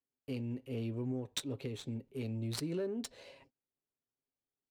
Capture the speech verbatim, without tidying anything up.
in a remote location in New Zealand.